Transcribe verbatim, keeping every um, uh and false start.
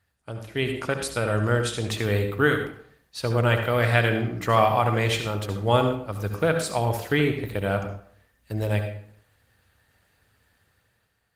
on three clips that are merged into a group. So when I go ahead and draw automation onto one of the clips, all three pick it up, and then I